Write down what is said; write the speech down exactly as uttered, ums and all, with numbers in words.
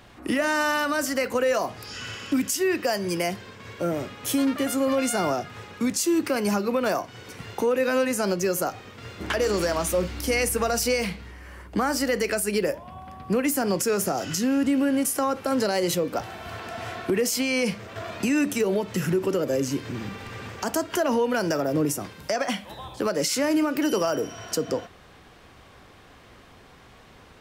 いやー、マジでこれよ。宇宙間にね、うん、近鉄のノリさんは宇宙間に運ぶのよ。これがノリさんの強さ。ありがとうございます。オッケー、素晴らしい。マジででかすぎる。ノリさんの強さ、十二分に伝わったんじゃないでしょうか。嬉しい。勇気を持って振ることが大事。うん、当たったらホームランだから、ノリさん。やべ。ちょっと待って、試合に負けるとかある？ちょっと。